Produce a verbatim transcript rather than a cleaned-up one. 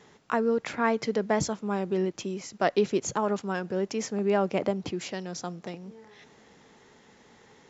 I will try to the best of my abilities, but if it's out of my abilities, maybe I'll get them tuition or something.